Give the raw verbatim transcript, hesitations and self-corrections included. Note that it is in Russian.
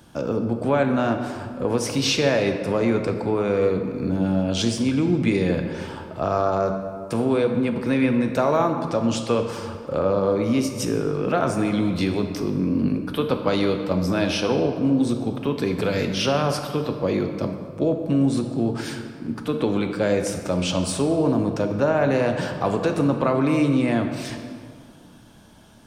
Буквально восхищает твое такое жизнелюбие, твой необыкновенный талант, потому что э, есть разные люди. Вот кто-то поет, там, знаешь, рок-музыку, кто-то играет джаз, кто-то поет там поп-музыку, кто-то увлекается там шансоном и так далее. А вот это направление